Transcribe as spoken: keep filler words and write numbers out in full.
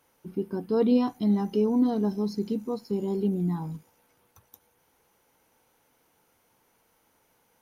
Clasificatoria en la que uno de los dos equipos será eliminado.